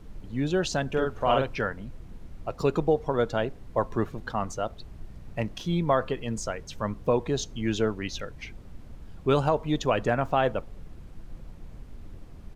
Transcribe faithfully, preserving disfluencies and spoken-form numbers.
user-centered product journey, a clickable prototype or proof of concept, and key market insights from focused user research. We'll help you to identify the